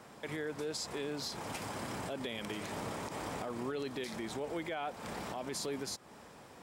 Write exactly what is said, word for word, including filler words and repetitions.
Right here, this is a dandy. I really dig these. What we got, obviously this